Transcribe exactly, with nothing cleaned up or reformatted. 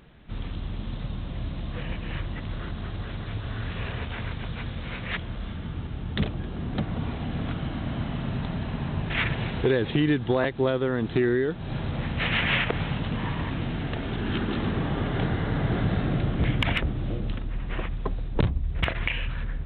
It has heated black leather interior.